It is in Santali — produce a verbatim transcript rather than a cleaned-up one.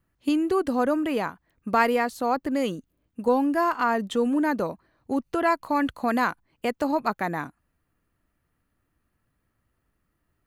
ᱦᱤᱱᱫᱩ ᱫᱷᱚᱨᱚᱢ ᱨᱮᱭᱟᱜ ᱵᱟᱨᱭᱟ ᱥᱚᱛ ᱱᱟᱹᱭ ᱜᱚᱝᱜᱟ ᱟᱨ ᱡᱚᱢᱩᱱᱟ ᱫᱚ ᱩᱛᱛᱚᱨᱟᱠᱷᱚᱱᱰ ᱠᱷᱚᱱᱟᱜ ᱮᱛᱚᱦᱚᱵ ᱟᱠᱟᱱᱟ ᱾